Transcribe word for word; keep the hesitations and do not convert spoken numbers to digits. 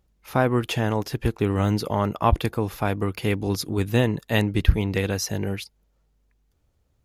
Fibre Channel typically runs on optical fibre cables within and between data centers.